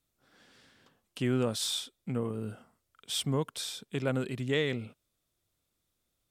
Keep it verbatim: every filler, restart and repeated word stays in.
givet os noget smukt, et eller andet ideal,